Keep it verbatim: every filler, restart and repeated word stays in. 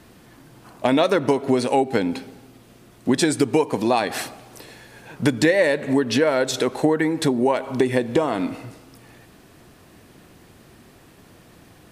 Another book was opened, which is the book of life. The dead were judged according to what they had done.